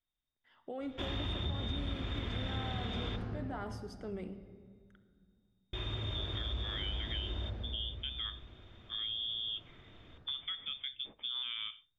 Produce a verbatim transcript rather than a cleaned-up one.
Ou então você pode pedir a de oito pedaços também.